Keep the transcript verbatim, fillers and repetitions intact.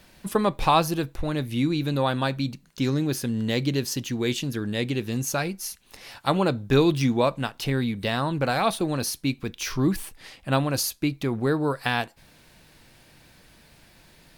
From a positive point of view, even though I might be dealing with some negative situations or negative insights, I want to build you up, not tear you down, but I also want to speak with truth, and I want to speak to where we're at.